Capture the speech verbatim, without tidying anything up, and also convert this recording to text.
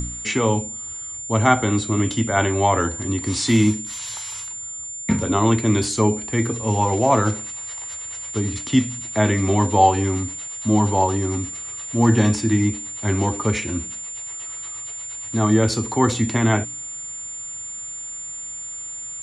Show what happens when we keep adding water. And you can see that not only can this soap take a lot of water, but you keep adding more volume, more volume, more density, and more cushion. Now, yes, of course you can add